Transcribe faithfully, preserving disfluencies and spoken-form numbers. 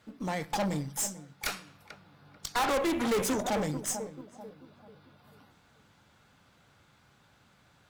my comments. I will be below to comment.